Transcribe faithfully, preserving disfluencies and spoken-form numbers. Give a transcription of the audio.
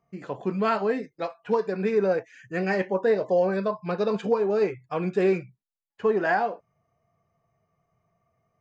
ขอบคุณมากเว้ยเราช่วยเต็มที่เลยยังไงโปเต้กับโฟมันก็ต้องมันก็ต้องช่วยเว้ยเอาจริงๆช่วยอยู่แล้ว